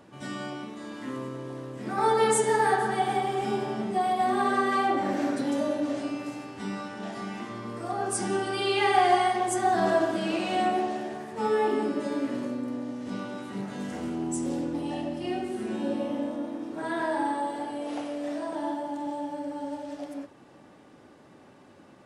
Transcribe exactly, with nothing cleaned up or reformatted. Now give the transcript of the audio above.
No, there's nothing that I will do. Go to the ends of the earth for you to make you feel my love.